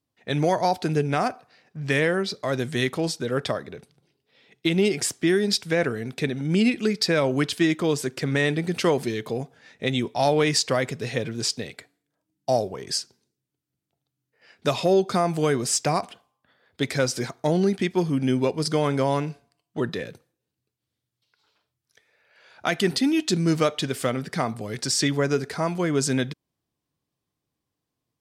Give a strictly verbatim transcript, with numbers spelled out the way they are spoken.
And more often than not, theirs are the vehicles that are targeted. Any experienced veteran can immediately tell which vehicle is the command and control vehicle, and you always strike at the head of the snake. Always. The whole convoy was stopped because the only people who knew what was going on were dead. I continued to move up to the front of the convoy to see whether the convoy was in a